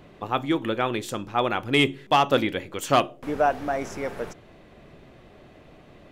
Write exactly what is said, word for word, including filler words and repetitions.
महाभियोग लगाउने सम्भावना भने पातली रहेको छ। विवादमा आइसकेपछि